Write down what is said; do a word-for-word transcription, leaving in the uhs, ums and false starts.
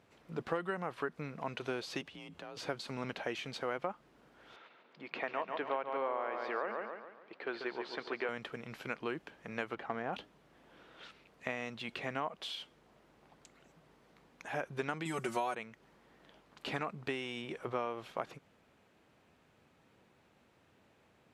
The program I've written onto the C P U does have some limitations, however. You cannot, cannot divide by zero, because it will simply go into an infinite loop and never come out. And you cannot... Ha the number you're dividing cannot be above, I think,